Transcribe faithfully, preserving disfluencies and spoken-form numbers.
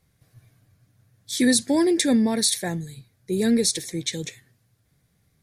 He was born into a modest family, the youngest of three children.